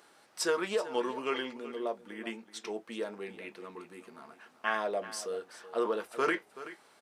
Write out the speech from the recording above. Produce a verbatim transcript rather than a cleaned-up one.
ചെറിയ മുറിവുകളിൽ നിന്നുള്ള bleeding stop ചെയ്യാൻ വേണ്ടിയിട്ട് നമ്മൾ ഉപയോഗിക്കുന്നതാണ് ആലംസ്, അതുപോലെ ഫെറിക്